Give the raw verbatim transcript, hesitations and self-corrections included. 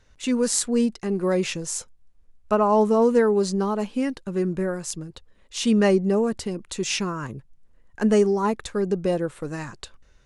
She was sweet and gracious, but although there was not a hint of embarrassment, she made no attempt to shine, and they liked her the better for that.